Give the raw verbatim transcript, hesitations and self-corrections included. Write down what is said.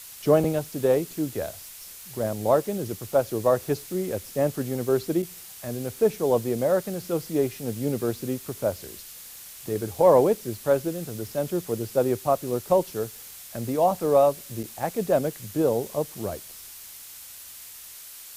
Joining us today, two guests. Graham Larkin is a professor of art history at Stanford University and an official of the American Association of University Professors. David Horowitz is president of the Center for the Study of Popular Culture and the author of The Academic Bill of Rights.